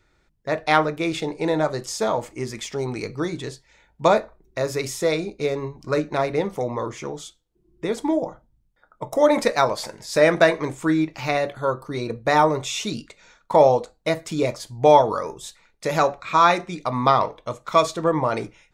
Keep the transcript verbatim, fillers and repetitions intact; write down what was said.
That allegation in and of itself is extremely egregious. But as they say in late night infomercials, there's more. According to Ellison, Sam Bankman-Fried had her create a balance sheet called F T X Borrows to help hide the amount of customer money